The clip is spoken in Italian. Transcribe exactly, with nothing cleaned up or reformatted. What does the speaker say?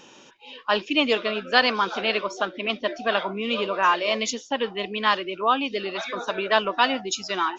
Al fine di organizzare e mantenere costantemente attiva la community locale, è necessario determinare dei ruoli e delle responsabilità locali o decisionali.